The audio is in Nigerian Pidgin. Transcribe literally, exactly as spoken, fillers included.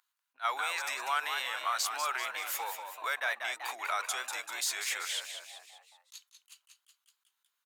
Na Wednesday one a m and small rain dey fall, weather dey cool at twelve degrees Celsius.